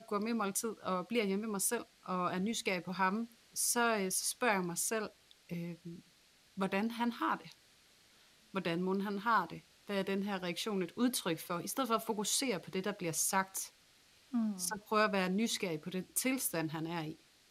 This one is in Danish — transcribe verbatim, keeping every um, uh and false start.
gourmetmåltid og bliver hjemme med mig selv og er nysgerrig på ham, så, så spørger jeg mig selv, øh, hvordan han har det. Hvordan mon han har det. Hvad er den her reaktion et udtryk for? I stedet for at fokusere på det, der bliver sagt, mm. så prøver jeg at være nysgerrig på den tilstand, han er i.